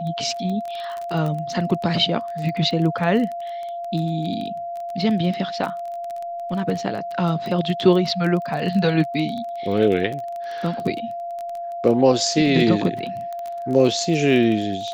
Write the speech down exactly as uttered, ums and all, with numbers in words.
X-Ski. Euh, ça ne coûte pas cher vu que c'est local. Et j'aime bien faire ça. On appelle ça la, euh, faire du tourisme local dans le pays. Oui, oui. Donc oui. Ben, moi aussi, de ton côté. Moi aussi, je,